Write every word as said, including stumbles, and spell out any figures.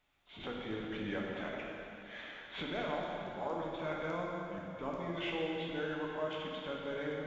set the P D F attachment. So now, the bar runs that down, you've done the initial scenario request, you've sent that in,